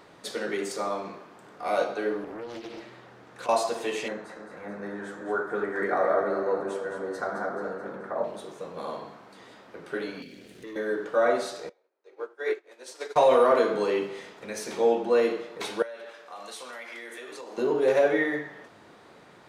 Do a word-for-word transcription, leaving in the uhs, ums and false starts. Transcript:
Spinnerbaits, um, uh, they're really cost efficient and they just work really great. I, I really love their spinnerbaits. I haven't had really any problems with them. Um, they're pretty, they're priced and they work great. And this is the Colorado blade, and it's the gold blade. It's red. Um, this one right here, if it was a little bit heavier,